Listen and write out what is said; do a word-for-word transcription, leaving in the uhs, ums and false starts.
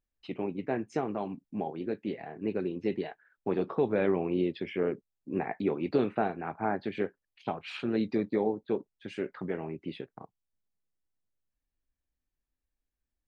体重一旦降到某一个点，那个临界点，我就特别容易就是哪有一顿饭，哪怕就是少吃了一丢丢，就就是特别容易低血糖。